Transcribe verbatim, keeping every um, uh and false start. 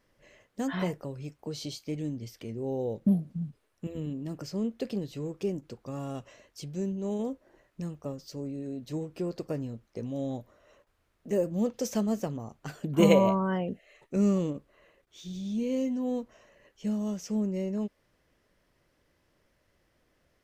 何はい。回かお引っ越ししてるんですけど、うんうん。うん、なんかその時の条件とか、自分のなんかそういう状況とかによっても、で、ほんと様々で、はーい。うん、家の、いやー、そうね、なん